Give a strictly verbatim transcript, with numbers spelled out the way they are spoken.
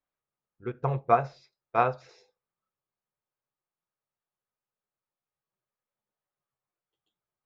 Le temps passe, passe.